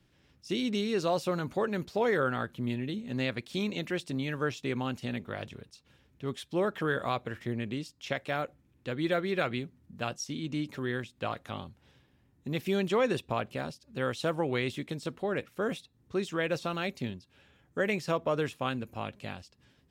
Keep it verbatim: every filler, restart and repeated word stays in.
C E D is also an important employer in our community, and they have a keen interest in University of Montana graduates. To explore career opportunities, check out w w w dot c e d careers dot com. And if you enjoy this podcast, there are several ways you can support it. First, please rate us on iTunes. Ratings help others find the podcast.